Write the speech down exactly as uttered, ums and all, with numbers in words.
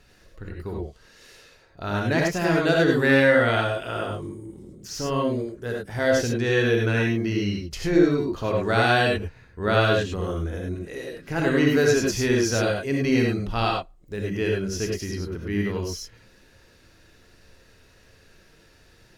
Pretty cool. Uh, next, I have another rare uh, um, song that Harrison did in ninety-two called Ride Rajban, and it kind of revisits his uh, Indian pop that he did in the sixties with the Beatles.